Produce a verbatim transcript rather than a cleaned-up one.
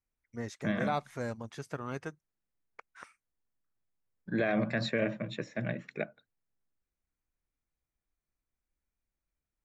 ماشي. كان آه. بيلعب في مانشستر يونايتد. لا، ما كانش بيلعب في مانشستر يونايتد، لا.